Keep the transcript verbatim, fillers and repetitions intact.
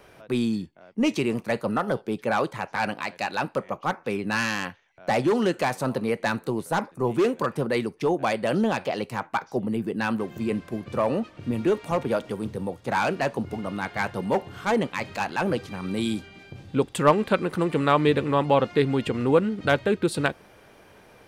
Vì nếu chỉ riêng trời cầm nót ở phía kéo thả ta nâng ai cả lắng bật bật gót về na tại dũng lừa cả son tận tam tu sắp rồi viếng pro theo đây lục chỗ bài đến nâng ai cả lịch hạp bạc cùng Việt Nam lục viên phù trống miền nước Paul bây giờ cho viên từ một trán đã cùng cùng đồng na ca thổ mốc hai nâng ai cả lắng nơi nam ni lục trống thật nâng không chấm nào mê đặng non bò đặt tên mùi chấm nuốn đã tới tu sanh